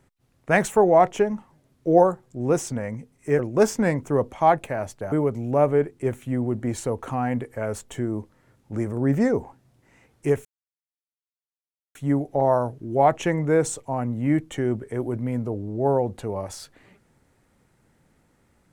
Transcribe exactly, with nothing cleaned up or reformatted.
Thanks for watching or listening. If you're listening through a podcast app, we would love it if you would be so kind as to leave a review. If you are watching this on YouTube, it would mean the world to us